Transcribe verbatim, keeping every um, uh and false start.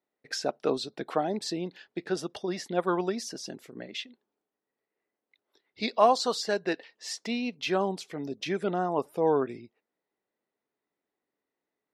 except those at the crime scene, because the police never released this information. He also said that Steve Jones from the Juvenile Authority